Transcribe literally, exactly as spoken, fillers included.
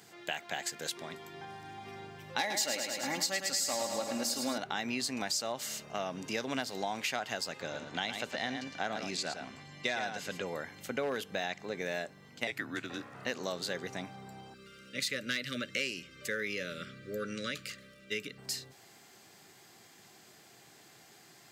backpacks at this point. Iron Sights. Iron Sight's a solid weapon. This is one that I'm using myself. Um, the other one has a long shot, has like a knife at the end. I don't use that one. Yeah, the Fedora. Fedora is back. Look at that. Can't get rid of it. It loves everything. Next, we got Knight Helmet A. Very uh, Warden-like. Dig it.